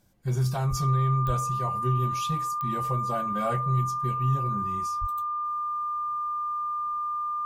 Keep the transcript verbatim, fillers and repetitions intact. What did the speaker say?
Es ist anzunehmen, dass sich auch William Shakespeare von seinen Werken inspirieren ließ.